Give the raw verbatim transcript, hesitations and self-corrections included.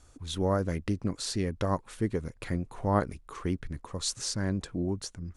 was why they did not see a dark figure that came quietly creeping across the sand towards them.